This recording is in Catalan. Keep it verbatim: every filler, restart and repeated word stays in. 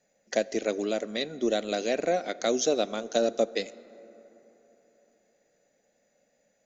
tancat irregularment durant la guerra a causa de manca de paper.